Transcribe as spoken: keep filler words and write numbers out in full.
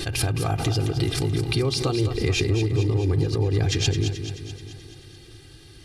február tizenötödikén fogjuk kiosztani, és én úgy gondolom, hogy ez óriási segítség.